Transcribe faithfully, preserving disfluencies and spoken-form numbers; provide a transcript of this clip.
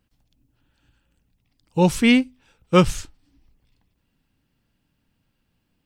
Ofi, öf.